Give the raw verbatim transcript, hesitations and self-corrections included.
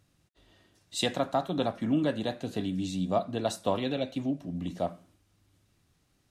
Si è trattato della più lunga diretta televisiva della storia della tivù pubblica.